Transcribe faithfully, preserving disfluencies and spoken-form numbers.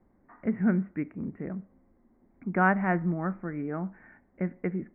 is who I'm speaking to. God has more for you. If if He's